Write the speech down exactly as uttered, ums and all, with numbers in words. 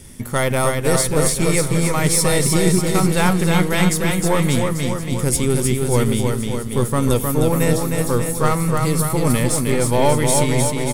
and cried out, "This was he of whom I said, He who comes after me ranks before me, because he was before me. For from the fullness, for from his fullness we have all received